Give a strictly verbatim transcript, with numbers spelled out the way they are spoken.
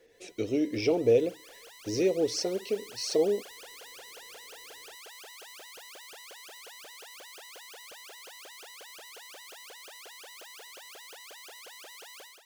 rue Jean Bel, zéro cinq cent